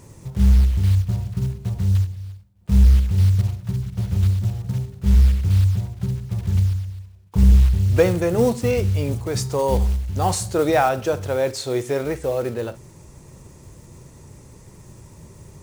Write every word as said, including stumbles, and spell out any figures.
Benvenuti in questo nostro viaggio attraverso i territori della